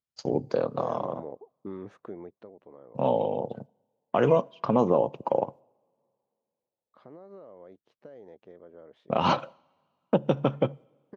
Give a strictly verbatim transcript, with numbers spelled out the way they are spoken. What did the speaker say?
そうだよ長野な。も、うん、福井も行ったことないあわ。あ。あれは金沢とかは金沢は行きたいね、競馬場あるし。あ